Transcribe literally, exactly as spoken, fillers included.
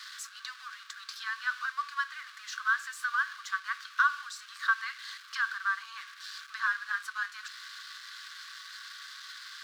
इस वीडियो को रीट्वीट किया गया और मुख्यमंत्री नीतीश कुमार से सवाल पूछा गया कि आप कुर्सी की खातिर क्या करवा रहे हैं। बिहार विधानसभा अध्यक्ष